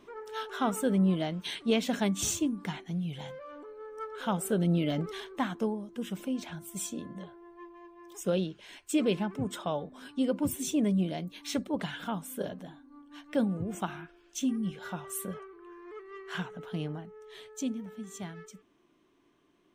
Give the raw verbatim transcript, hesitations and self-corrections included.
好色的女人也是很性感的女人。好色的女人大多都是非常自信的，所以基本上不丑，一个不自信的女人是不敢好色的，更无法精于好色。好的，朋友们，今天的分享就